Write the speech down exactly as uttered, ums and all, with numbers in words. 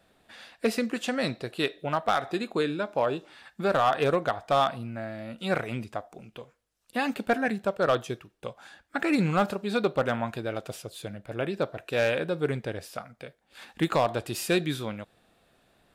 è semplicemente che una parte di quella poi verrà erogata in, in rendita, appunto. E anche per la Rita per oggi è tutto. Magari in un altro episodio parliamo anche della tassazione per la Rita, perché è davvero interessante. Ricordati, se hai bisogno